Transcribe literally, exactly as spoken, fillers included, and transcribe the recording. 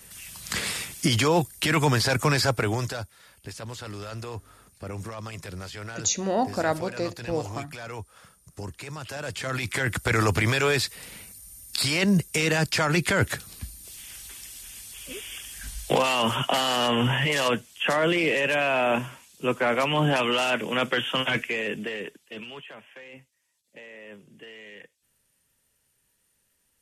Y yo quiero comenzar con esa pregunta. Le estamos saludando para un programa internacional. Почему Ока работает плохо? Claro por qué matar a Charlie Kirk, pero lo primero es, ¿quién era Charlie Kirk? Wow, um, you know, Charlie era lo que acabamos de hablar, una persona que de, de mucha fe, eh, de